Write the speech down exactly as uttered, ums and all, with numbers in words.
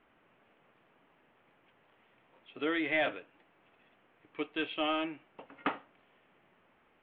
So there you have it. You put this on,